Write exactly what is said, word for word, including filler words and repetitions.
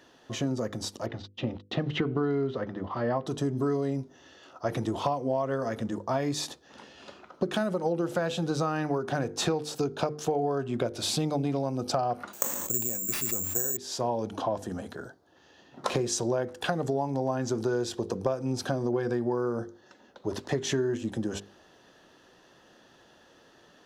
functions. I can, I can change temperature brews. I can do high altitude brewing. I can do hot water. I can do iced. But kind of an older fashioned design where it kind of tilts the cup forward. You've got the single needle on the top. But again, this is a very solid coffee maker. K-Select, kind of along the lines of this, with the buttons kind of the way they were, with pictures. You can do a